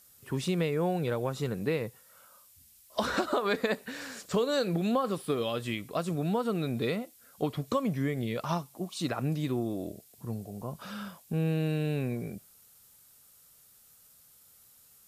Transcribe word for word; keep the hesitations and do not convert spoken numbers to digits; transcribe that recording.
조심해용이라고 하시는데 왜 저는 못 맞았어요. 아직 아직 못 맞았는데 어 독감이 유행이에요. 아 혹시 람디도 그런 건가? 음